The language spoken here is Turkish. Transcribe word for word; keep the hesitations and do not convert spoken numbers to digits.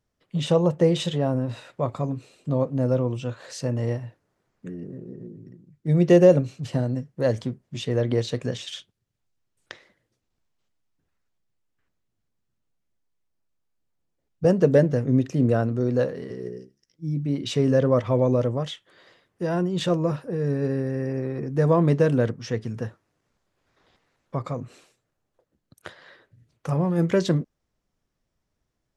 İnşallah değişir yani. Bakalım no neler olacak seneye. Eee, ümit edelim yani belki bir şeyler gerçekleşir. Ben de ben de ümitliyim yani böyle eee, iyi bir şeyleri var, havaları var. Yani inşallah eee, devam ederler bu şekilde. Bakalım. Tamam Emreciğim.